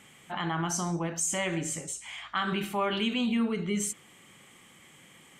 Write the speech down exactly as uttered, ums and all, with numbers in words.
and Amazon Web Services. And before leaving you with this